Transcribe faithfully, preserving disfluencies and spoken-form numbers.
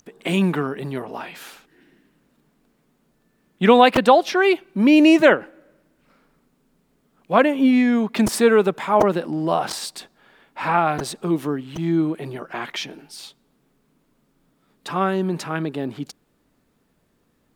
the anger in your life. You don't like adultery? Me neither. Why don't you consider the power that lust has over you and your actions? Time and time again, he